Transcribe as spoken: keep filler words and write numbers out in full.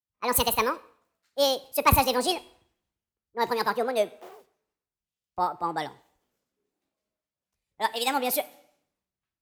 à l'Ancien Testament, et ce passage d'évangile, dans la première partie au monde, n'est pas, pas emballant. Alors évidemment, bien sûr,